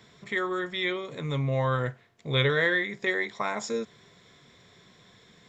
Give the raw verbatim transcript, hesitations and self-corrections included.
peer review in the more literary theory classes.